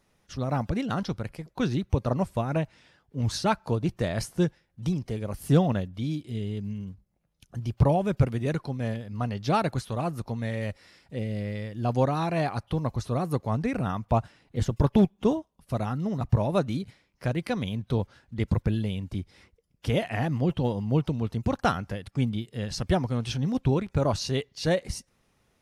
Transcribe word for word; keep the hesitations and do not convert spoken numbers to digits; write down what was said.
sulla rampa di lancio, perché così potranno fare un sacco di test di integrazione, di, ehm, di prove per vedere come maneggiare questo razzo, come eh, lavorare attorno a questo razzo quando è in rampa, e soprattutto faranno una prova di caricamento dei propellenti, che è molto molto molto importante. Quindi eh, sappiamo che non ci sono i motori, però se c'è